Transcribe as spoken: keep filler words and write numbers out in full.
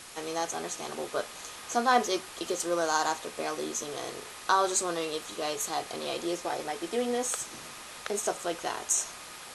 I mean, that's understandable, but sometimes it, it gets really loud after barely using it, and I was just wondering if you guys had any ideas why it might be doing this, and stuff like that.